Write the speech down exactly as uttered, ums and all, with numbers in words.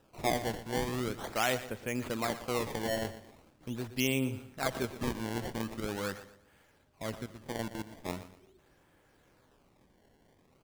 cause us worry or strife, the things that might pull us away from just being active fruit and listening to the word. Our sister